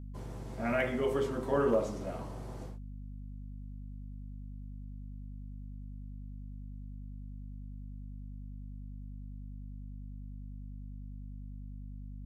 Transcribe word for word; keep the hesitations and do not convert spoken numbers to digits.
And I can go for some recorder lessons now.